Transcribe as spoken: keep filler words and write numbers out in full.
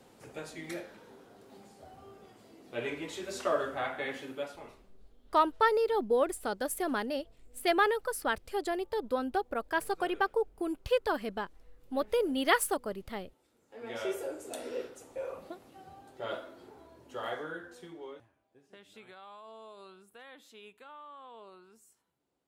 The best you get. I didn't get you the starter pack, I got you the best one. कंपनीर board सदस्य माने सेमानक स्वार्थजनित द्वंद्व प्रकाश करबाकू कुंठित हेबा मोते निराश करिथाए. I'm actually so excited to go. Got driver to wood. There she goes. There she goes.